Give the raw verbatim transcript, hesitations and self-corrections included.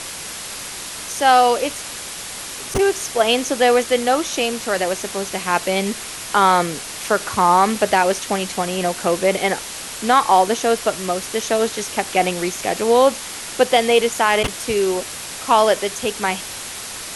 So, it's to explain. So, there was the No Shame tour that was supposed to happen um, for Calm, but that was twenty twenty, you know, COVID. And not all the shows, but most of the shows just kept getting rescheduled. But then they decided to call it the Take My